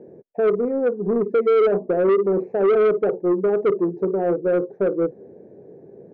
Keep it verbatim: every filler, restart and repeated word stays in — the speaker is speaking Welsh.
Heddiw ymhlith ei aelodau mae llawer o bobl nad ydynt yn arfer crefydd.